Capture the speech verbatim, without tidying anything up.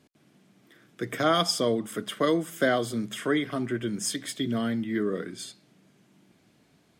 The car sold for twelve thousand three hundred sixty-nine euros.